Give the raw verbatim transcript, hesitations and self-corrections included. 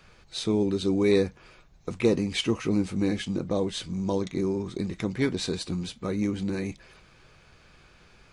Sewell is a way of getting structural information about molecules into computer systems by using a